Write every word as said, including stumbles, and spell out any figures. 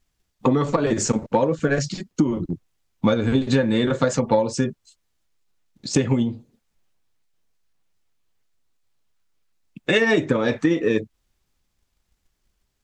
Como eu falei, São Paulo oferece de tudo, mas o Rio de Janeiro faz São Paulo ser, ser ruim. É, então, é, ter,